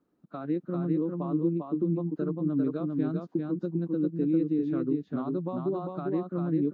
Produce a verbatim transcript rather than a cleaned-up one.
కార్యక్రమంలో పాల్గొని కుటుంబం తరపున మెగా ఫ్యాన్స్ కు కృతజ్ఞతలు తెలియజేశాడు నాగబాబు. ఆ కార్యక్రమం